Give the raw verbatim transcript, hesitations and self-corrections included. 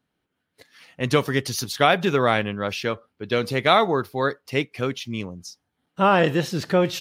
And don't forget to subscribe to the Ryan and Rush Show, but don't take our word for it. Take Coach Nealon's. Hi, this is Coach